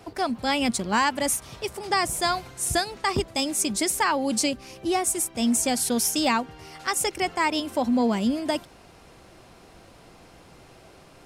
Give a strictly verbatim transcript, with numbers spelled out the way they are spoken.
Campanha de Lavras e Fundação Santa Ritense de Saúde e Assistência Social. A secretaria informou ainda que